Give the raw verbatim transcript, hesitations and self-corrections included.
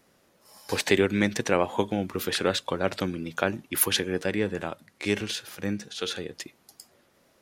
Posteriormente trabajó como profesora escolar dominical y fue secretaria de la Girls' Friend's Society.